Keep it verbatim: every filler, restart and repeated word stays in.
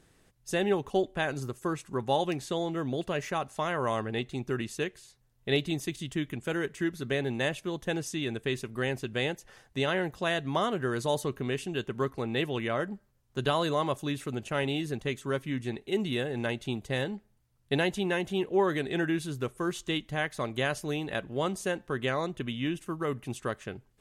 Samuel Colt patents the first revolving-cylinder multi-shot firearm in eighteen thirty-six. In eighteen sixty-two, Confederate troops abandoned Nashville, Tennessee in the face of Grant's advance. The ironclad Monitor is also commissioned at the Brooklyn Naval Yard. The Dalai Lama flees from the Chinese and takes refuge in India in nineteen ten. In nineteen nineteen, Oregon introduces the first state tax on gasoline at one cent per gallon to be used for road construction.